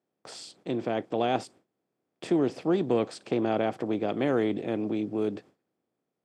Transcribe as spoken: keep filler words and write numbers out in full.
In fact, the last two or three books came out after we got married, and we would